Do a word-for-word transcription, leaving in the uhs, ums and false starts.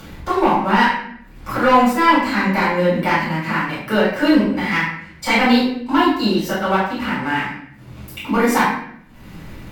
ต้องบอกว่าโครงสร้างทางการเงินการธนาคารเนี่ยเกิดขึ้นนะคะใช้คำนี้ไม่กี่ศตวรรษที่ผ่านมาบริษัท